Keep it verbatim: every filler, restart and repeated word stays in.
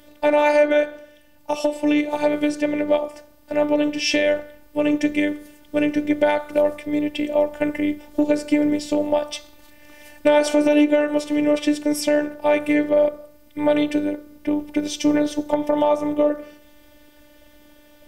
And I have a, a hopefully I have a wisdom and a wealth, and I'm willing to share, willing to give, willing to give back to our community, our country, who has given me so much. Now, as far as Aligarh Muslim University is concerned, I give uh, money to the to, to the students who come from Azamgarh.